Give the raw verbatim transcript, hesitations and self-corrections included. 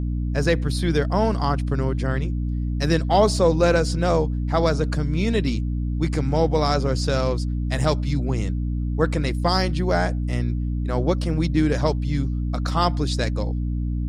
as they pursue their own entrepreneurial journey. And then also let us know how as a community we can mobilize ourselves and help you win. Where can they find you at? And, you know, what can we do to help you accomplish that goal?